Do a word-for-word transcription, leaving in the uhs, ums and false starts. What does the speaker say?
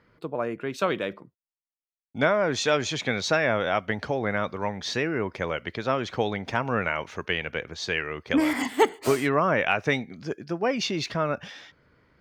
Double A agree. Sorry, Dave. No, I was, I was just going to say I, I've been calling out the wrong serial killer because I was calling Cameron out for being a bit of a serial killer. But you're right. I think the, the way she's kind of...